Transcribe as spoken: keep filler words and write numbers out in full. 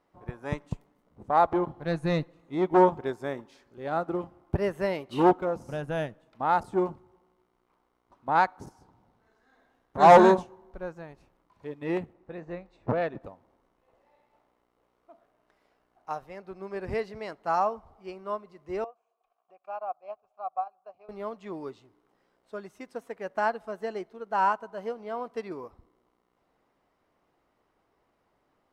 Presente. Fábio. Presente. Igor. Presente. Leandro. Presente. Lucas. Presente. Márcio. Max. Paulo. Presente. Renê. Presente. Wellington. Havendo número regimental e em nome de Deus, declaro abertos os trabalhos da reunião de hoje. Solicito ao secretário fazer a leitura da ata da reunião anterior.